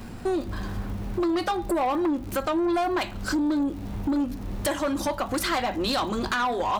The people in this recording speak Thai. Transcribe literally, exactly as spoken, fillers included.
มึงมึงไม่ต้องกลัวว่ามึงจะต้องเริ่มใหม่คือมึงมึงจะทนคบกับผู้ชายแบบนี้หรอมึงเอาหรอ